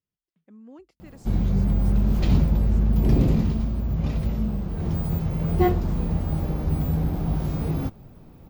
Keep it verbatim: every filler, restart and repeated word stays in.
É muito interessante isso.